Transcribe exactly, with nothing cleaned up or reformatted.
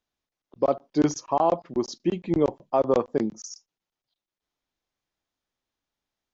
But this heart was speaking of other things.